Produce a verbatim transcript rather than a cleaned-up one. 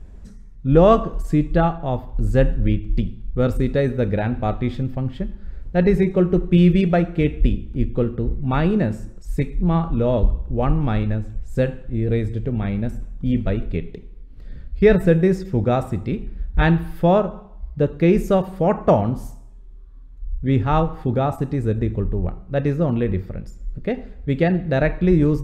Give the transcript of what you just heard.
log zeta of Z V T, where zeta is the grand partition function, that is equal to P V by K T equal to minus sigma log one minus Z e raised to minus E by K T. Here Z is fugacity, and for the case of photons, we have fugacity Z equal to one. That is the only difference. Okay, we can directly use